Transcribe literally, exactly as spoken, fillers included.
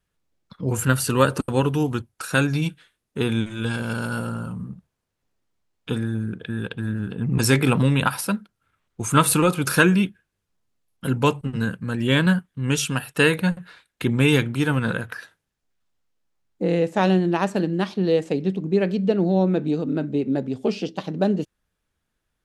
وفي نفس الوقت برضو بتخلي ال ال- ال- ال- المزاج العمومي أحسن. وفي نفس الوقت بتخلي البطن مليانة، مش محتاجة كمية كبيرة من الأكل. آه، فعلا العسل النحل فايدته كبيرة جدا، وهو ما بي- ما بي- ما بيخشش تحت بند